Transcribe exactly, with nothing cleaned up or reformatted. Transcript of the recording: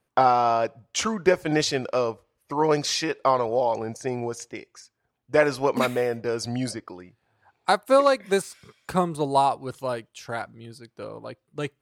uh, true definition of throwing shit on a wall and seeing what sticks. That is what my man does musically. I feel like this comes a lot with like trap music though. Like like